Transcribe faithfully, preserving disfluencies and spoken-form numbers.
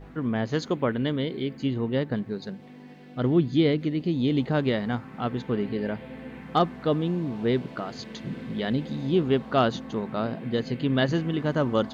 फिर मैसेज को पढ़ने में एक चीज़ हो गया है कन्फ्यूज़न, और वो ये है कि देखिए ये लिखा गया है ना, आप इसको देखिए ज़रा, अपकमिंग वेबकास्ट, यानी कि ये वेबकास्ट होगा, जैसे कि मैसेज में लिखा था वर्चुअल